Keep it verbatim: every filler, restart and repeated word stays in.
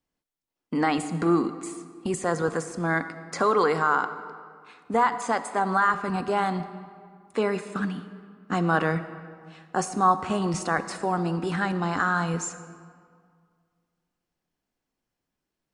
"Nice boots," he says with a smirk. "Totally hot." That sets them laughing again. "Very funny," I mutter. A small pain starts forming behind my eyes.